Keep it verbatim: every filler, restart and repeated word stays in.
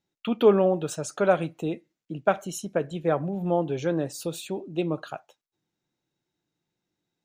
Tout au long de sa scolarité, il participe à divers mouvements de jeunesse sociaux-démocrates.